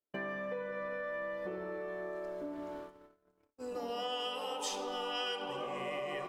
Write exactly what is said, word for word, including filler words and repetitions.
Love shine me